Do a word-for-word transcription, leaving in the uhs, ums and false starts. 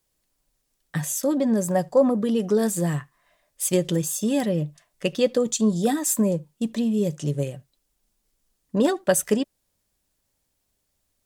Особенно знакомы были глаза, светло-серые, какие-то очень ясные и приветливые. Мел поскрипывал